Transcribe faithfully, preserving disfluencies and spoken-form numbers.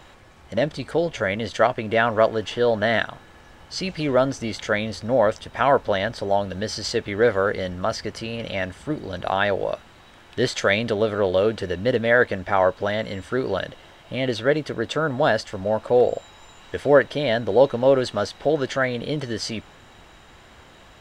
An empty coal train is dropping down Rutledge Hill now. C P runs these trains north to power plants along the Mississippi River in Muscatine and Fruitland, Iowa. This train delivered a load to the Mid-American Power Plant in Fruitland and is ready to return west for more coal. Before it can, the locomotives must pull the train into the C P